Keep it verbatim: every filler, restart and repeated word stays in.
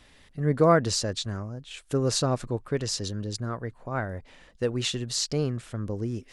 In regard to such knowledge, philosophical criticism does not require that we should abstain from belief.